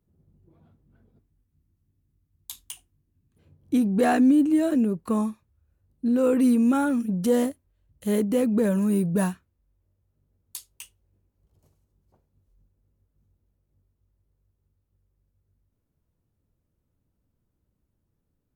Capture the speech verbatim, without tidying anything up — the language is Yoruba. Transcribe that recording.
Igba mílíọ̀nù kan lórí márùn-ún jẹ́ ẹ̀ẹ́dẹ́gbẹ̀rún igba.